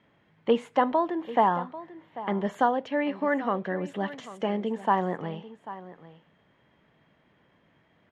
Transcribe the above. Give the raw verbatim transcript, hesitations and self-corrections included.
They stumbled and they fell, stumbled and, fell and the solitary and horn the solitary honker was left standing silently. silently.